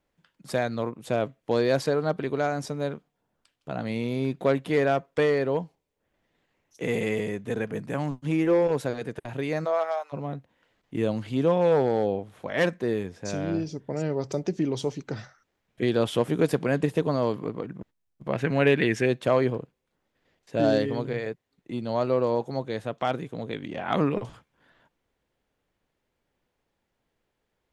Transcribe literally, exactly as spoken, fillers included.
O sea, no, o sea, podría ser una película de Adam Sandler para mí cualquiera, pero eh, de repente da un giro, o sea, que te estás riendo, ajá, normal, y da un giro fuerte, o Sí, sea, se pone bastante filosófica. filosófico y se pone triste cuando el papá se muere y le dice, chao, hijo. O sea, es como Sí, que, y no valoró como que esa parte, y como que diablo.